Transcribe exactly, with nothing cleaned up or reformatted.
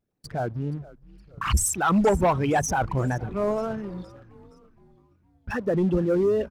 کردیم اصلا با واقعیت سرکار نداریم. بعد در این دنیای